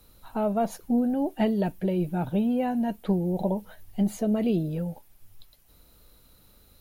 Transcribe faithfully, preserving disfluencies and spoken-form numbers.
Havas unu el la plej varia naturo en Somalio.